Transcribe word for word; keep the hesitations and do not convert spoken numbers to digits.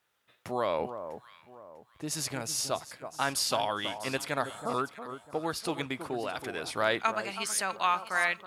Bro, bro, bro, this is gonna suck. I'm sorry, and it's gonna hurt, but we're still gonna be cool after this, right? Oh my god, he's so awkward.